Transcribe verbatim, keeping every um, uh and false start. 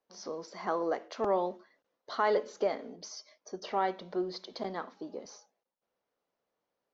councils held electoral pilot schemes to try to boost turnout figures.